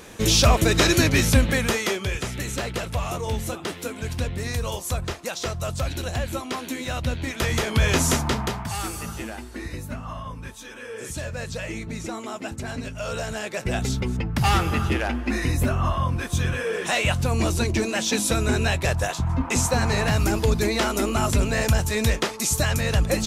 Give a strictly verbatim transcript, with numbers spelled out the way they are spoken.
Şaf edir mi bizim birliğimiz? Biz eğer var olsak, bütünlükte bir olsak, yaşatacaktır her zaman dünyada birliğimiz. And içire, biz de and içirik. Seveceğiz biz ana vətəni ölene kadar. And içire, biz de and içirik. Hayatımızın güneşi sönene kadar. İstəmirəm mən bu dünyanın nazı nemətini. İstəmirəm heç